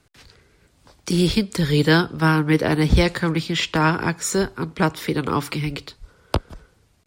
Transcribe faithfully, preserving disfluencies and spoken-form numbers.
Die Hinterräder waren mit einer herkömmlichen Starrachse an Blattfedern aufgehängt.